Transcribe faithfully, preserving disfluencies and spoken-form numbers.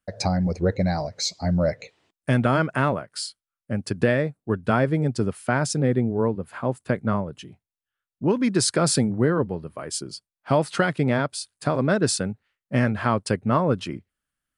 Time with Rick and Alex. I'm Rick. And I'm Alex. And today, we're diving into the fascinating world of health technology. We'll be discussing wearable devices, health tracking apps, telemedicine, and how technology